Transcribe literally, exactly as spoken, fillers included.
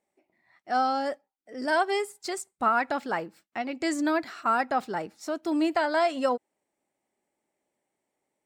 A, love is just part of life and it is not heart of life. सो तुम्ही त्याला